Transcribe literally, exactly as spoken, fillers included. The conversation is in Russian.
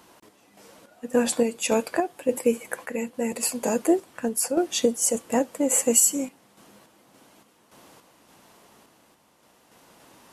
Мы должны четко предвидеть конкретные результаты к концу шестьдесят пятой сессии.